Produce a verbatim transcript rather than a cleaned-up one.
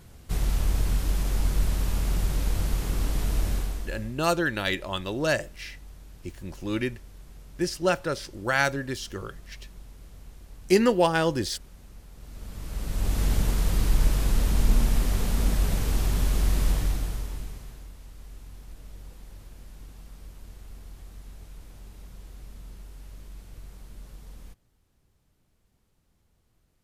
Another night on the ledge, he concluded. This left us rather discouraged. In the Wild is